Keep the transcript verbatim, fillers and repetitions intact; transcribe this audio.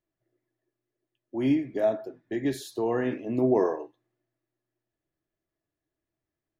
We've got the biggest story in the world.